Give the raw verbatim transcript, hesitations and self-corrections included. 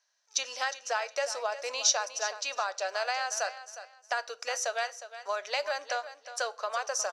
जिल्ह्यात जायत्या सुवातींनी शास्त्रांची वाचनालयां आसात. तातूंतले सगळ्यांत व्हडले ग्रंथ चौखमांत आसा.